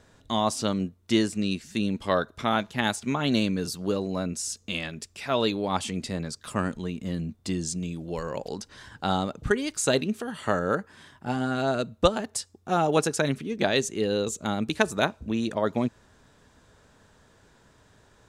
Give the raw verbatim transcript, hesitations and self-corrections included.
awesome Disney theme park podcast. My name is Will Lentz, and Kelly Washington is currently in Disney World. Um, pretty exciting for her, uh, but uh, what's exciting for you guys is um, because of that, we are going